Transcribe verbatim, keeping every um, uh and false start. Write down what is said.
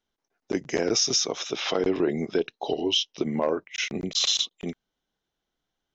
The gases of the firing that caused the Martians in